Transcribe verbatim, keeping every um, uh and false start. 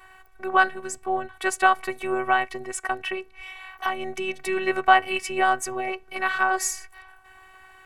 The one who was born just after you arrived in this country. I indeed do live about eighty yards away, in a house